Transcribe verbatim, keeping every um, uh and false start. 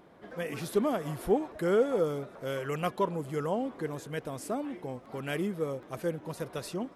Mais justement, il faut que euh, l'on accorde nos violons, que l'on se mette ensemble, qu'on, qu'on arrive à faire une concertation.